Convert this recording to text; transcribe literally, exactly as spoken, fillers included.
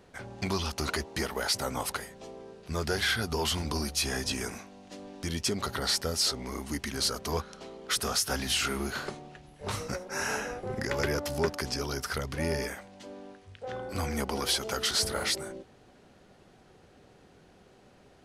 была только первой остановкой. Но дальше я должен был идти один. Перед тем, как расстаться, мы выпили за то, что остались в живых. Говорят, водка делает храбрее. Но мне было все так же страшно.